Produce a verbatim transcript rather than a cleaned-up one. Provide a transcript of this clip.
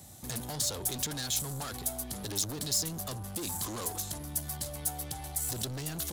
and also international market that is witnessing a big growth. The demand for